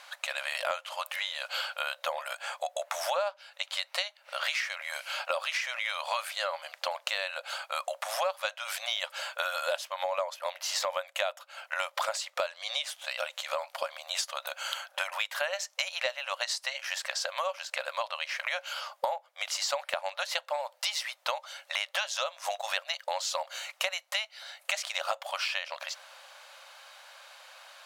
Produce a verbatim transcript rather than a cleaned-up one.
qu'elle avait introduit euh, dans le, au, au pouvoir, et qui était Richelieu. Alors Richelieu revient en même temps qu'elle euh, au pouvoir, va devenir euh, à ce moment-là, en mille six cent vingt-quatre, le principal ministre, c'est-à-dire l'équivalent de Premier ministre de, de Louis treize, et il allait le rester jusqu'à sa mort, jusqu'à la mort de Richelieu en mille six cent quarante-deux. C'est-à-dire pendant dix-huit ans, les deux hommes vont gouverner ensemble. Quel était, qu'est-ce qui les rapprochait, Jean-Christophe ?